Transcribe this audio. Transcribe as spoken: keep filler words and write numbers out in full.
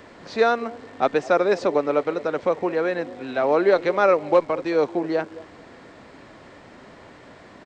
A pesar de eso, cuando la pelota le fue a Julia Bennett, la volvió a quemar. Un buen partido de Julia.